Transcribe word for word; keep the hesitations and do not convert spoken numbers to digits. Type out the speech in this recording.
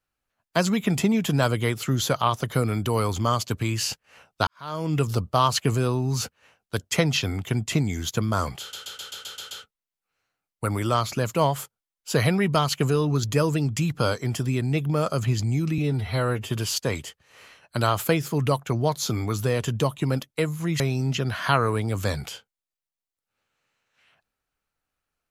As we continue to navigate through Sir Arthur Conan Doyle's masterpiece, The Hound of the Baskervilles, the tension continues to mount. When we last left off, Sir Henry Baskerville was delving deeper into the enigma of his newly inherited estate, and our faithful Doctor Watson was there to document every strange and harrowing event.